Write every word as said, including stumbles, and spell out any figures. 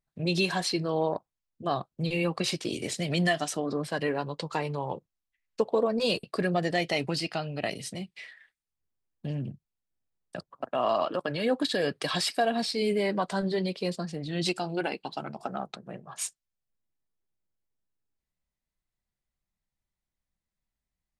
右端の、まあ、ニューヨークシティですね。みんなが想像されるあの都会のところに車でだいたいごじかんぐらいですね。うん。だから、だからニューヨーク州って端から端で、まあ単純に計算してじゅうじかんぐらいかかるのかなと思います。